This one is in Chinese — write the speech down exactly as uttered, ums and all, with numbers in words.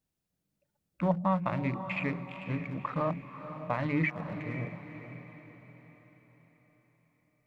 多花繁缕是菊属科繁缕属的植物。